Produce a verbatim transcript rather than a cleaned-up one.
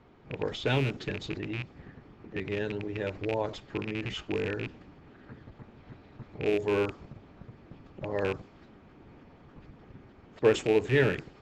of our sound intensity. Again, we have watts per meter squared over our threshold of hearing.